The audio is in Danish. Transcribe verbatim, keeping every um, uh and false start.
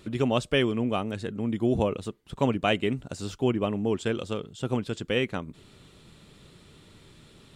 De kommer også bagud nogle gange, altså nogle af de gode hold, og så, så kommer de bare igen. Altså så scorer de bare nogle mål selv, og så, så kommer de så tilbage i kampen.